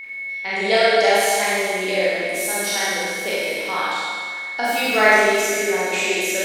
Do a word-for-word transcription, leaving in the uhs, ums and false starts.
and the yellow dust hanging in the air made the sunshine look thick and hot. A few bright leaves appeared on the trees, but